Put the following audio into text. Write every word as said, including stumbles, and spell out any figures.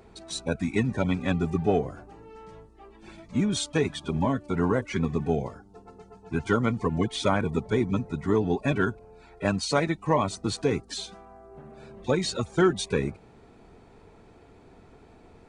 at the incoming end of the bore. Use stakes to mark the direction of the bore. Determine from which side of the pavement the drill will enter and sight across the stakes. Place a third stake